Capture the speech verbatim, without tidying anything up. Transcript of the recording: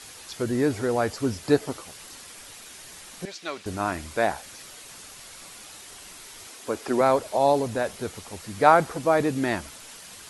for the Israelites was difficult. There's no denying that. But throughout all of that difficulty, God provided manna.